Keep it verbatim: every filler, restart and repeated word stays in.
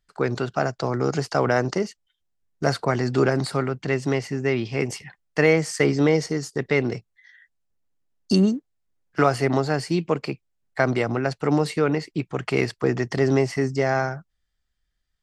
descuentos para todos los restaurantes, las cuales duran solo tres meses de vigencia. Tres, seis meses, depende. Y lo hacemos así porque cambiamos las promociones y porque después de tres meses ya